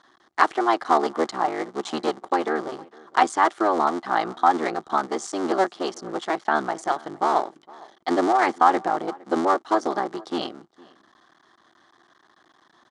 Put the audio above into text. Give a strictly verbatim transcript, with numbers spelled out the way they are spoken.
After my colleague retired, which he did quite early, I sat for a long time pondering upon this singular case in which I found myself involved, and the more I thought about it, the more puzzled I became.